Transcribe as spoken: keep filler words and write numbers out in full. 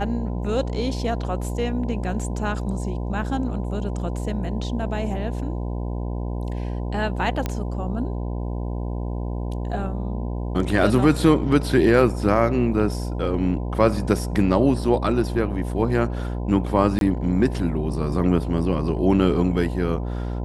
dann würde ich ja trotzdem den ganzen Tag Musik machen und würde trotzdem Menschen dabei helfen, äh, weiterzukommen. Ähm, okay, also genau. würdest du, würdest du eher sagen, dass ähm, quasi das genauso alles wäre wie vorher, nur quasi mittelloser, sagen wir es mal so, also ohne irgendwelche